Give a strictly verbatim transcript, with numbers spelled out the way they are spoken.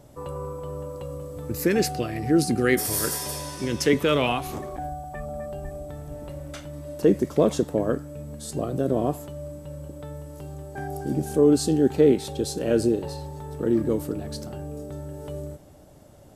And finish playing. Here's the great part. I'm going to take that off. Take the clutch apart. Slide that off. You can throw this in your case just as is. It's ready to go for next time.